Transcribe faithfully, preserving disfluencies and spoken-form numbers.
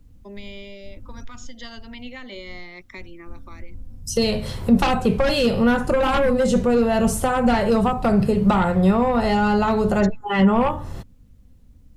come, come passeggiata domenicale è carina da fare. Sì, infatti poi un altro lago invece poi dove ero stata e ho fatto anche il bagno, era il lago Trasimeno